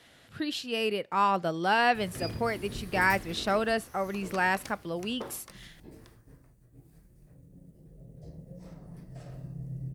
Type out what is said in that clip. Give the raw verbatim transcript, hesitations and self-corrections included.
Appreciated all the love and support that you guys have showed us over these last couple of weeks.